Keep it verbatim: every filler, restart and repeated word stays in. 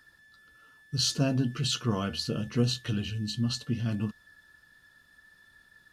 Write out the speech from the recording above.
The standard prescribes that addressed collisions must be handled